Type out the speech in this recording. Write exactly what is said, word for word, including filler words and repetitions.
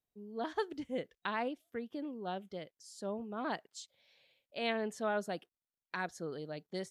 loved it. I freaking loved it so much. And so I was like, absolutely, like this